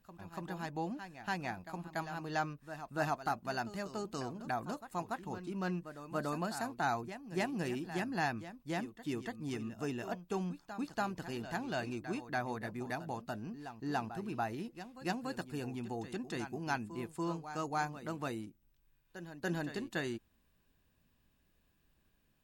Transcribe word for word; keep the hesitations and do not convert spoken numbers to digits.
không trăm hai mươi tư đến hai nghìn không trăm hai mươi lăm về học tập và làm theo tư tưởng, đạo đức, phong cách Hồ Chí Minh và đổi mới sáng tạo, dám nghĩ, dám làm, dám chịu trách nhiệm vì lợi ích chung, quyết tâm thực hiện thắng lợi nghị quyết Đại hội đại biểu Đảng bộ tỉnh lần thứ mười bảy, gắn với thực hiện nhiệm vụ chính trị của ngành, địa phương, cơ quan, đơn vị. Tình hình chính trị